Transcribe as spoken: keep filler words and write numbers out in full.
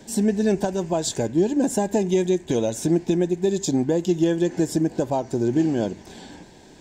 Simidinin tadı başka. Diyorum ya, zaten gevrek diyorlar. Simit demedikleri için belki gevrekle simit de farklıdır, bilmiyorum.